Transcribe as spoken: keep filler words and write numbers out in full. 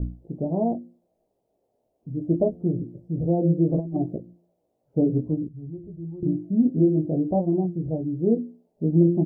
et cetera, je ne sais pas ce que je, si je réalisais vraiment en fait. Je, je, je mettais des mots dessus, mais je ne savais pas vraiment si je réalisais, et je me sens